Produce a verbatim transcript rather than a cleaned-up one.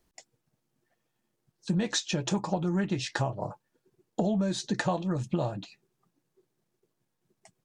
The mixture took on a reddish colour, almost the colour of blood.